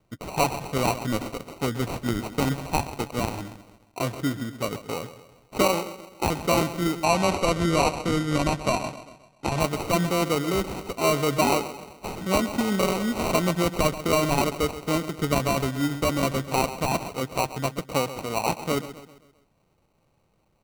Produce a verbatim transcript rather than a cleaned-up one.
Be cautiously optimistic, for this is fantastic round of Suzy's territory. So, I've gone through almost every roster in the N F L. I have assembled a list of about twenty names, some of which I've thrown out at this point because I've either used them in other podcasts or talked about the culture a lot, but